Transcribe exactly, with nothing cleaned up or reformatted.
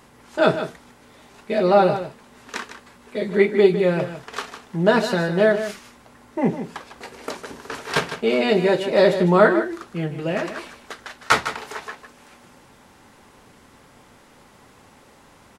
Huh. Got a lot of, got a great big uh, mess on there. Hmm. And you got your Aston Martin in black.